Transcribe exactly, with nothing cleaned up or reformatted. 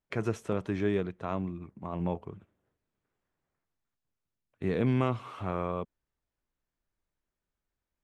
كذا استراتيجية للتعامل مع الموقف ده. يا إما